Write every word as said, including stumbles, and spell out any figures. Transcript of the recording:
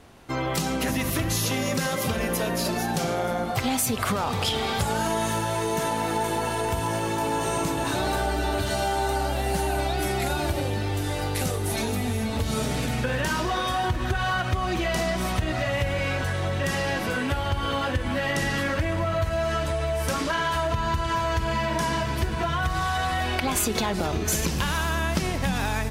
Classic rock. Classic albums.